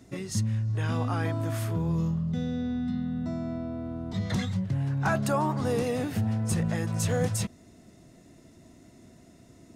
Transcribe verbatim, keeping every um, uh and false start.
Now I'm the fool. I don't live to entertain.